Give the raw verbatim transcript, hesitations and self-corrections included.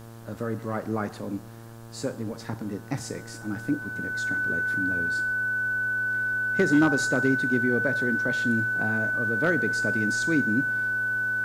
a very bright light on certainly what's happened in Essex, and I think we can extrapolate from those. Here's another study to give you a better impression uh, of a very big study in Sweden.